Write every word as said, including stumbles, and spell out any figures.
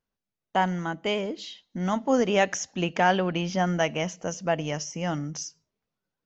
Tanmateix, no podria explicar l'origen d'aquestes variacions.